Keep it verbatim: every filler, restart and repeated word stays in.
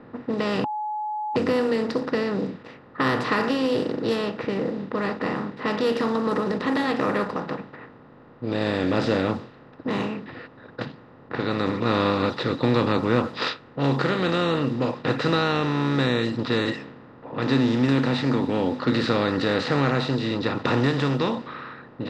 근데 지금은 조금 아 자기의 그 뭐랄까요, 자기의 경험으로는 판단하기 어려울 것 같더라고요. 네, 맞아요. 네. 그거는 어, 저 공감하고요. 어 그러면은 뭐 베트남에 이제 완전히 이민을 가신 거고 거기서 이제 생활하신 지 이제 한 반년 정도 이제